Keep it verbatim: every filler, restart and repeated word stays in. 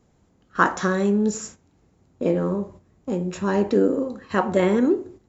hard times you know and try to help them